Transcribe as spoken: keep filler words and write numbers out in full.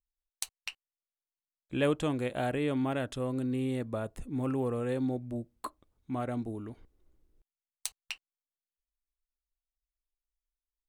Lew tonge ariyo maratong' nie bath moluorore mobuk marambulu.